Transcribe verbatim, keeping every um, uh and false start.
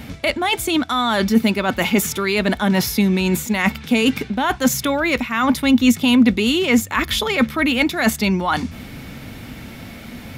It might seem odd to think about the history of an unassuming snack cake, but the story of how Twinkies came to be is actually a pretty interesting one.